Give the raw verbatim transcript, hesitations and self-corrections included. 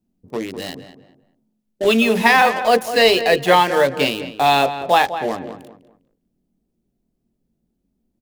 breathe in. When you have, let's say, a genre of game, uh, platformer,